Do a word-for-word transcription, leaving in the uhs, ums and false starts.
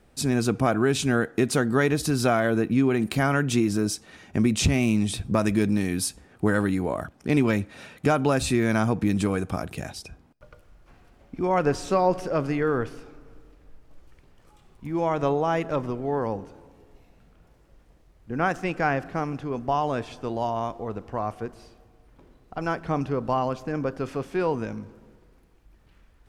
Listening as a parishioner, it's our greatest desire that you would encounter Jesus and be changed by the good news wherever you are. Anyway, God bless you, and I hope you enjoy the podcast. You are the salt of the earth. You are the light of the world. Do not think I have come to abolish the law or the prophets. I've not come to abolish them, but to fulfill them.